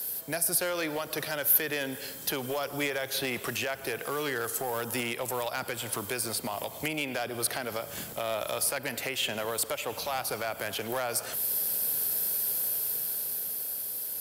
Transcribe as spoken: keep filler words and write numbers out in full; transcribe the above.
necessarily want to kind of fit in to what we had actually projected earlier for the overall App Engine for Business model, meaning that it was kind of a, a, a segmentation or a special class of App Engine, whereas